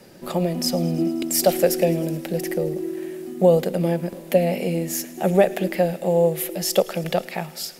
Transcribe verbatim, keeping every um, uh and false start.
Comments on stuff that's going on in the political world at the moment. There is a replica of a Stockholm duck house